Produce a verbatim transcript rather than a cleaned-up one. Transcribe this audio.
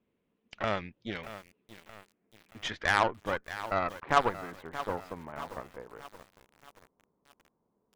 um, you know, just out, but uh, cowboy boots are still some of my all-time favorites.